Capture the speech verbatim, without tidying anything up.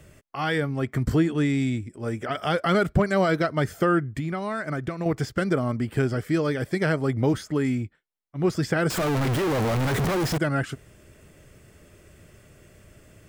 I am like completely like I, I'm at a point now where I got my third dinar and I don't know what to spend it on because I feel like I think I have like mostly I'm mostly satisfied with my gear level. I mean, I can probably sit down and actually